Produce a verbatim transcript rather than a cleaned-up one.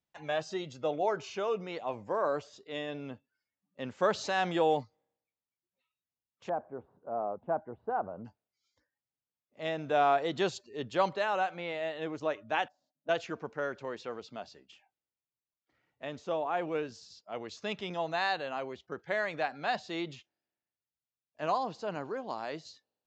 message, the Lord showed me a verse in in First Samuel chapter uh, chapter seven, and uh, it just it jumped out at me, and it was like that. That's your preparatory service message. And so I was I was thinking on that, and I was preparing that message, and all of a sudden I realized